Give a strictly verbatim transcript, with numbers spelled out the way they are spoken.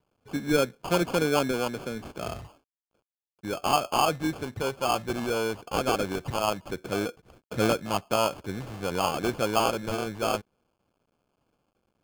the twenty twenty-one to one percent style. Yeah, I, I'll do some cursor videos. I gotta get time to collect, collect my thoughts, because this is a lot. There's a lot of news out